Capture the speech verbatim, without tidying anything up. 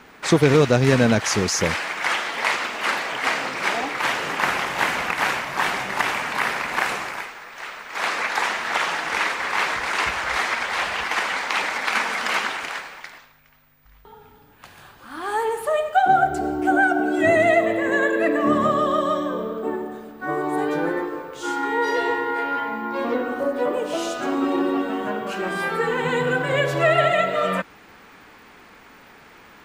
Sauf erreur d'Ariane Anaxos.